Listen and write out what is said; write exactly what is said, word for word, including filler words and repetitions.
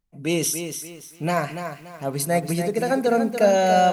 bis. Nah, habis naik bis itu kita kan turun ke